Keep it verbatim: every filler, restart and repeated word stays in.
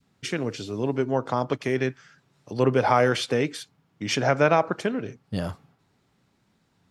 which is a little bit more complicated, a little bit higher stakes, you should have that opportunity. Yeah.